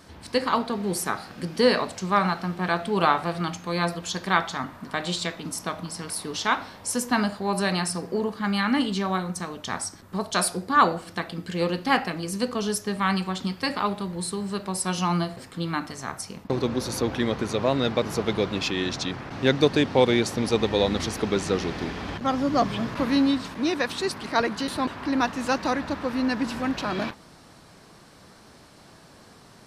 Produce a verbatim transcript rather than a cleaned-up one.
W tych autobusach, gdy odczuwalna temperatura wewnątrz pojazdu przekracza dwadzieścia pięć stopni Celsjusza, systemy chłodzenia są uruchamiane i działają cały czas. Podczas upałów takim priorytetem jest wykorzystywanie właśnie tych autobusów wyposażonych w klimatyzację. Autobusy są klimatyzowane, bardzo wygodnie się jeździ. Jak do tej pory jestem zadowolony, wszystko bez zarzutu. Bardzo dobrze. Powinni, nie we wszystkich, ale gdzie są klimatyzatory, to powinny być włączane.